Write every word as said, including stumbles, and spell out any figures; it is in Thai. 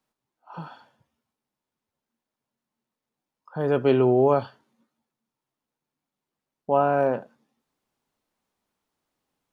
ใครจะไปรู้อะว่า